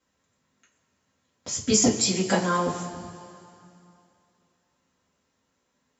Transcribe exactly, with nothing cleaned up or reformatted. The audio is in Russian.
список тв каналов